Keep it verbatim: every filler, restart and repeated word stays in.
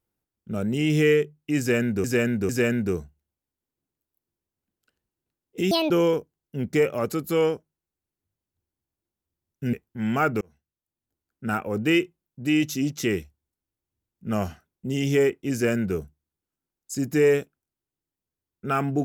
nọ n'ihe ize ndụ ize ndụ ize ndụ ihe ndụ nke ọtụtụ mmadụ na ụdị dị iche iche nọ n'ihe ize ndụ site na mgbu